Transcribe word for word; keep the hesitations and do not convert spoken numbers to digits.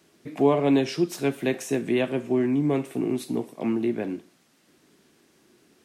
Geborene Schutzreflexe wäre wohl niemand von uns noch am Leben.